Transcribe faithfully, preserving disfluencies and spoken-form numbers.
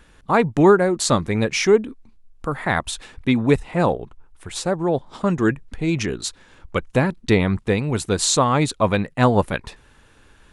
I blurt out something that should, perhaps, be withheld for several hundred pages, but that damn thing was the size of an elephant.